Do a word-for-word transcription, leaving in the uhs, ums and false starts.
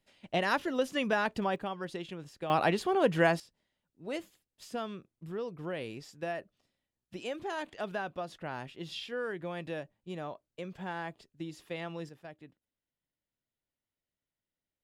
And after listening back to my conversation with Scott, I just want to address with some real grace that the impact of that bus crash is sure going to, you know, impact these families affected